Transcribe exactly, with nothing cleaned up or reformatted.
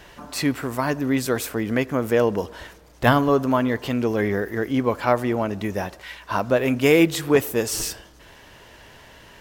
to provide the resource for you, to make them available. Download them on your Kindle or your, your ebook, however you want to do that. Uh, but engage with this